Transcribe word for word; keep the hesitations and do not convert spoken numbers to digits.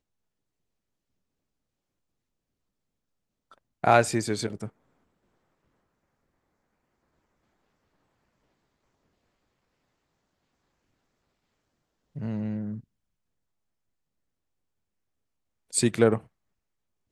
Ah, sí, sí, es cierto. Mm, sí, claro.